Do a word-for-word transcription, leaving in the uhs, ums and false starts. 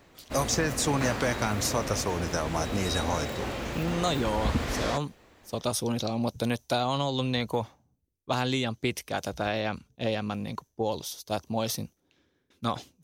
Onko se nyt sun ja Pekan sotasuunnitelma, että niin se hoituu? No joo, se on sotasuunnitelma, mutta nyt tämä on ollut niinku vähän liian pitkää tätä E M, E M:n niinku puolustusta, että mä olisin, no